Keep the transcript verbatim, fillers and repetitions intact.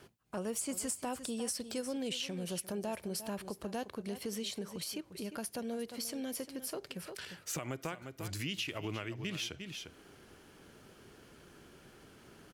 Але всі ці ставки є суттєво нижчими за стандартну ставку податку для фізичних осіб, яка становить вісімнадцять відсотків. Саме так, вдвічі або навіть більше.